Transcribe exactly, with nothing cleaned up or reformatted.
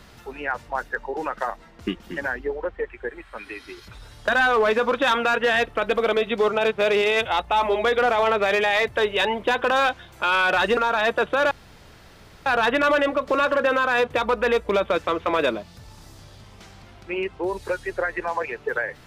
कुणी आत्महत्या करू नका, एवढंच या ठिकाणी संदेश देईल. तर वैजापूरचे आमदार जे आहेत प्राध्यापक रमेशजी बोरनारे सर हे आता मुंबईकडे रवाना झालेले आहेत, तर यांच्याकडे राजीनामा आहे. तर सर राजीनामा नेमकं कुणाकडे देणार आहेत त्याबद्दल एक खुलासा समाजाला. मी दोन प्रतीत राजीनामा घेतलेला आहे.